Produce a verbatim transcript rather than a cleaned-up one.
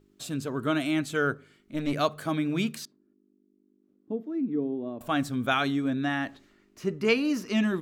questions that we're going to answer in the upcoming weeks. Hopefully you'll uh, find some value in that. Today's interview